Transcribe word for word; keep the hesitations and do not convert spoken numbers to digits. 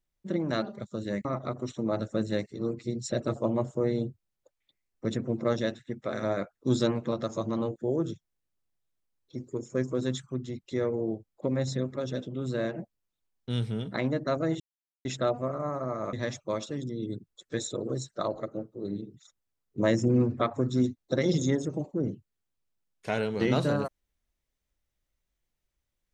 treinado para fazer aquilo, acostumado a fazer aquilo, que de certa forma foi, foi tipo um projeto que, pra, usando plataforma no code, que co- foi coisa tipo de que eu comecei o projeto do zero, Uhum. ainda estava estava em respostas de, de pessoas e tal para concluir, mas em um papo de três dias eu concluí. Caramba, Desde nossa, a,